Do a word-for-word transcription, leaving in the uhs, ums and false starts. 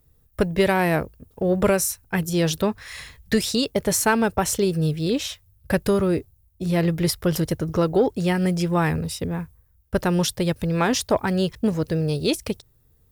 подбирая образ, одежду. Духи — это самая последняя вещь, которую, я люблю использовать этот глагол, я надеваю на себя. Потому что я понимаю, что они... Ну вот у меня есть какие-то